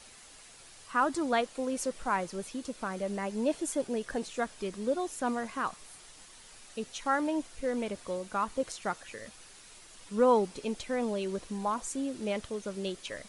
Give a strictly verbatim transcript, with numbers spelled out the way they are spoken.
How delightfully surprised was he to find a magnificently constructed little summer house, a charming pyramidical Gothic structure, robed internally with mossy mantles of nature.